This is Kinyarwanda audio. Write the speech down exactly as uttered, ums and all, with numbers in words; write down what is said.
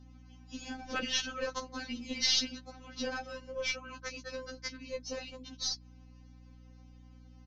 Iyiyumva rishobora kumara ibyishimo mu ry'abantu bashobora kwitanga ibihe byahindutse.